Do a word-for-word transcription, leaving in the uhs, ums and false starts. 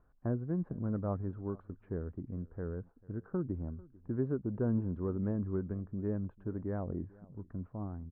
As Vincent went about his works of charity in Paris, it occurred to him to visit the dungeons where the men who had been condemned to the galleys were confined.